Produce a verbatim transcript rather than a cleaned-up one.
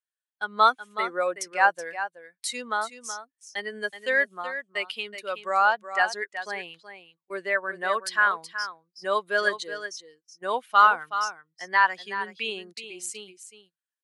A month, a month they rode they together, rode together, two months, two months and in the and third in the month third they came they to a broad, to a broad desert, desert plain, plain where there were, where no, there were towns, no towns, no villages, no, villages, no, farms, no farms, and not a, and human, not a being, human being to be seen. To be seen.